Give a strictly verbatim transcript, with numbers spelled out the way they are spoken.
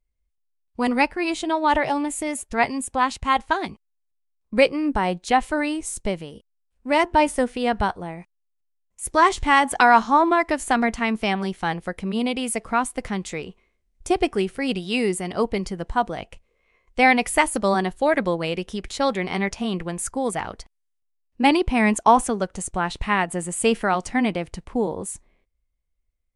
When Recreational Water Illnesses Threaten Splash Pad Fun. Written by Jeffrey Spivey. Read by Sophia Butler. Splash pads are a hallmark of summertime family fun for communities across the country, typically free to use and open to the public. They're an accessible and affordable way to keep children entertained when school's out. Many parents also look to splash pads as a safer alternative to pools.